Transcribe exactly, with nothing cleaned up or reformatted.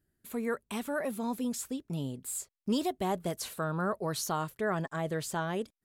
For your ever-evolving sleep needs. Need a bed that's firmer or softer on either side?